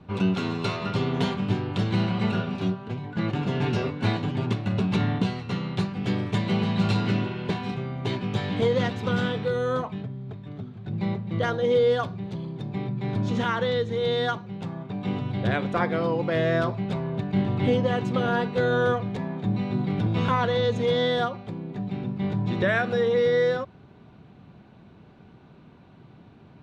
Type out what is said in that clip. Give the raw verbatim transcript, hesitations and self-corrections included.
Hey, that's my girl down the hill. She's hot as hell. Have a Taco Bell. Hey, that's my girl, hot as hell. She's down the hill.